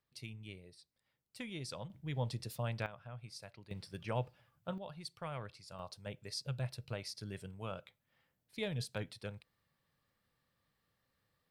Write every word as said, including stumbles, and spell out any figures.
eighteen years. Two years on, we wanted to find out how he's settled into the job and what his priorities are to make this a better place to live and work. Fiona spoke to Duncan.